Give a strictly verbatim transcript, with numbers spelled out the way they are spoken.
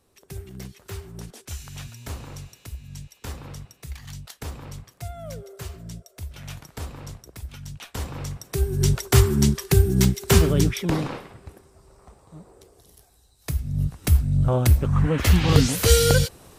내가 욕심내. 아, 이거 큰 걸 신부는데?